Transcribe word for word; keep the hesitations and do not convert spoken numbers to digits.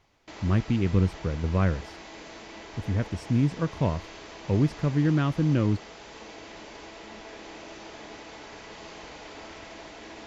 might be able to spread the virus. If you have to sneeze or cough, always cover your mouth and nose